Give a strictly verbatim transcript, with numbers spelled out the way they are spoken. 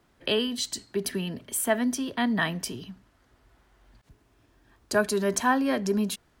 aged between seventy and ninety. Doctor Natalia Dimitrieva